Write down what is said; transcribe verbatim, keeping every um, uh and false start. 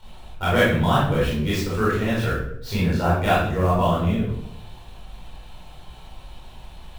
I reckon my question gets the first answer, seeing as I've got the drop on you.